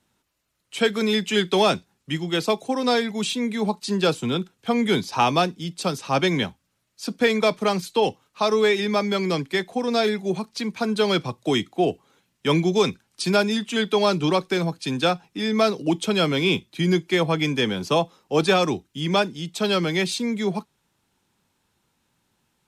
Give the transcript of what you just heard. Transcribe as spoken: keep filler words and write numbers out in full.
최근 일주일 동안 미국에서 코로나십구 신규 확진자 수는 평균 사만 이천사백 명, 스페인과 프랑스도 하루에 일만 명 넘게 코로나십구 확진 판정을 받고 있고 영국은 지난 일주일 동안 누락된 확진자 일만 오천여 명이 뒤늦게 확인되면서 어제 하루 이만 이천여 명의 신규 확